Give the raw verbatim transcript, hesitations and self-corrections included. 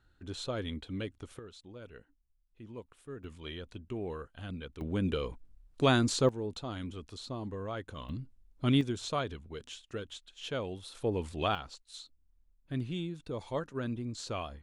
Deciding to make the first letter, he looked furtively at the door and at the window, glanced several times at the somber icon, on either side of which stretched shelves full of lasts, and heaved a heart-rending sigh.